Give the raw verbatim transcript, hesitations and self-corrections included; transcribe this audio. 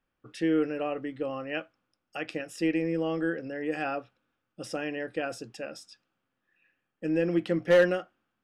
or two, and it ought to be gone. Yep, I can't see it any longer, and there you have a cyanuric acid test. And then we compare